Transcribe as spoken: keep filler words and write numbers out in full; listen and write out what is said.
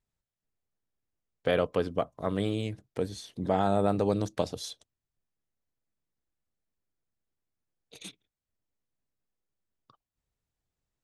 pero pues va, a mí pues va dando buenos pasos.